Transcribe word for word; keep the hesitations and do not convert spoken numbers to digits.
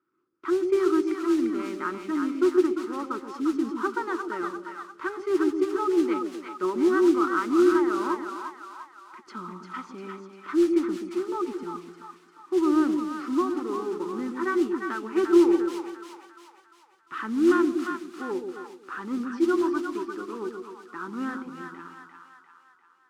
탕수육을 시켰는데 남편이 소스를 부어서 진심 화가 났어요. 탕수육은 찍먹인데 너무한 거 아닌가요? 그쵸, 사실 탕수육은 찍먹이죠. 혹은 부먹으로 먹는 사람이 있다고 해도 반만 굽고 반은 찍어 먹을 수 있도록 나눠야 됩니다.